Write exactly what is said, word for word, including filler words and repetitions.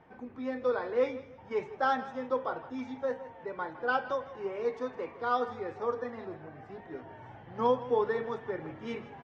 cumpliendo la ley y están siendo partícipes de maltrato y de hechos de caos y desorden en los municipios. No podemos permitir